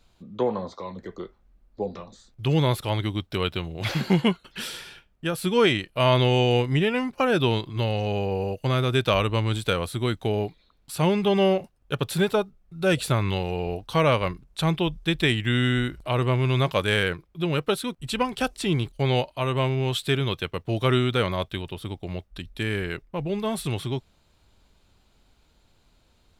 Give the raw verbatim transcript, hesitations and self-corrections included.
どうなんすかあの曲、ボンダンス。どうなんすかあの曲って言われてもいやすごいあのミレニアムパレードのこの間出たアルバム自体はすごいこうサウンドのやっぱ常田大樹さんのカラーがちゃんと出ているアルバムの中で、でもやっぱりすごく一番キャッチーにこのアルバムをしてるのってやっぱりボーカルだよなっていうことをすごく思っていて、まあ、ボンダンスもすごく